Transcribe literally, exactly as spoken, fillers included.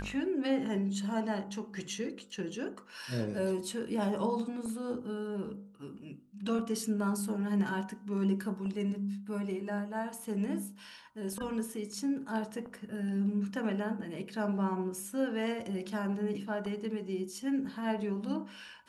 Kün ve hani hala çok küçük çocuk. Ee, Evet. ço- yani oğlunuzu e, dört yaşından sonra hani artık böyle kabullenip böyle ilerlerseniz e, sonrası için artık e, muhtemelen hani ekran bağımlısı ve e, kendini ifade edemediği için her yolu